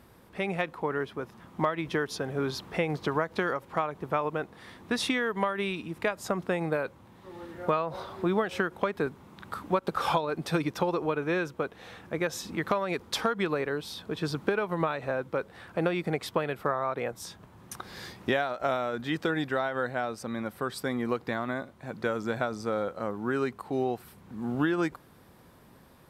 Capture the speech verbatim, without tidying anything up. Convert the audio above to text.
Ping headquarters with Marty Jertson, who's Ping's Director of Product Development. This year, Marty, you've got something that, well, we weren't sure quite the, what to call it until you told it what it is, but I guess you're calling it turbulators, which is a bit over my head, but I know you can explain it for our audience. Yeah, uh, G thirty driver has, I mean, the first thing you look down at it does, it has a, a really cool, really